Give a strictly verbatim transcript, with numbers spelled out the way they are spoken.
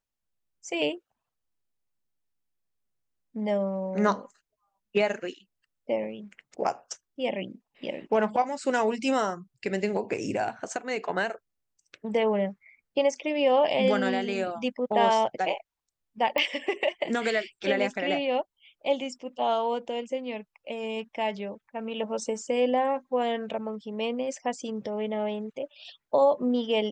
Sí, no. No, Jerry. Terry. What? Terry. Terry. Bueno, jugamos una última que me tengo que ir a hacerme de comer. De una. ¿Quién escribió Bueno, la el leo. O vos, diputado? ¿Qué? dale. Da- No, que la, que la ¿Quién leas, que la leas. escribió el disputado voto del señor eh, Cayo? ¿Camilo José Cela, Juan Ramón Jiménez, Jacinto Benavente o Miguel